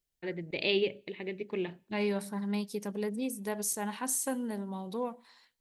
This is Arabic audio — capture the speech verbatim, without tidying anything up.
عدد الدقايق، الحاجات دي كلها. ايوه فهماكي. طب لذيذ ده، بس انا حاسه ان الموضوع